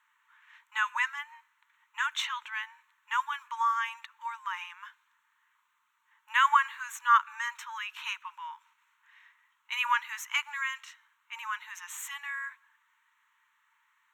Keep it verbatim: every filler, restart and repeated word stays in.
No women, no children, no one blind or lame, no one who's not mentally capable, anyone who's ignorant, anyone who's a sinner,